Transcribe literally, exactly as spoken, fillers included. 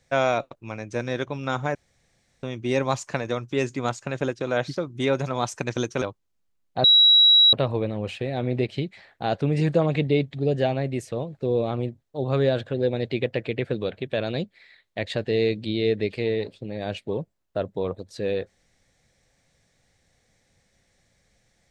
আহ, মানে যেন এরকম না হয় তুমি বিয়ের মাঝখানে, যেমন পিএইচডি মাঝখানে ফেলে চলে আসছো, বিয়েও যেন মাঝখানে ফেলে চলে যাও। আর ওটা হবে না অবশ্যই, আমি দেখি। আহ, তুমি যেহেতু আমাকে ডেট গুলো জানাই দিছো, তো আমি ওভাবে আসলে মানে টিকিটটা কেটে ফেলবো আর কি, প্যারা নাই। একসাথে গিয়ে দেখে শুনে আসবো। তারপর হচ্ছে